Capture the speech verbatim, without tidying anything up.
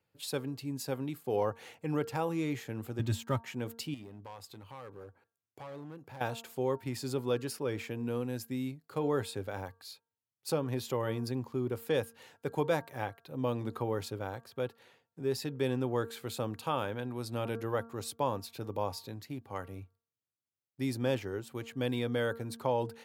seventeen seventy-four, in retaliation for the destruction of tea in Boston Harbor, Parliament passed four pieces of legislation known as the Coercive Acts. Some historians include a fifth, the Quebec Act, among the Coercive Acts, but this had been in the works for some time and was not a direct response to the Boston Tea Party. These measures, which many Americans called